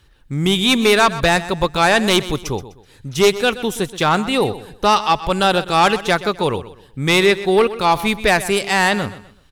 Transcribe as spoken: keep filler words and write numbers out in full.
मिगी मेरा बैंक बकाया नेईं पुच्छो। जेकर तुस चांह्दे ओ तां अपना रिकार्ड चैक्क करो। मेरे कोल काफी पैसे हैन।